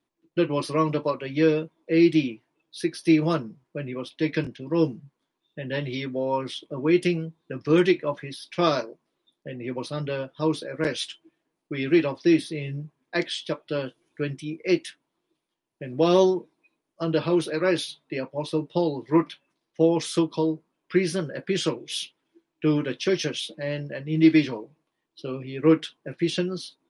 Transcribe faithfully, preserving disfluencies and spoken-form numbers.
That was round about the year A D sixty-one when he was taken to Rome. And then he was awaiting the verdict of his trial, and he was under house arrest. We read of this in Acts chapter twenty-eight. And while under house arrest, the Apostle Paul wrote four so-called prison epistles to the churches and an individual. So he wrote Ephesians,